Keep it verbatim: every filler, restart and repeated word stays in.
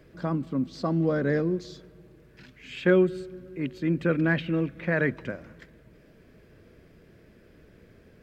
come from somewhere else shows its international character.